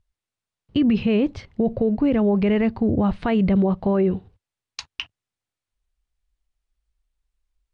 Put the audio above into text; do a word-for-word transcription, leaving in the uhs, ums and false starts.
EBH gũkũngũĩra wongerereku wa faida mwaka ũyũ.